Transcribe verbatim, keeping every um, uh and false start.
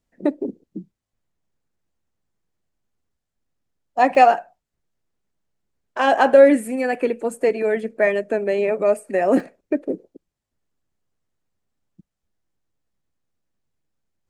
Aquela, a, a dorzinha naquele posterior de perna também, eu gosto dela.